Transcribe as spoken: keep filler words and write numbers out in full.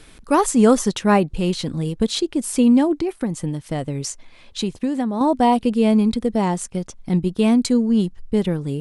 Graciosa tried patiently, but she could see no difference in the feathers. She threw them all back again into the basket and began to weep bitterly.